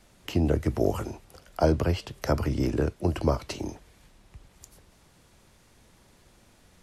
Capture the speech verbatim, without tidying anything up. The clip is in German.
Kinder geboren: Albrecht, Gabriele und Martin.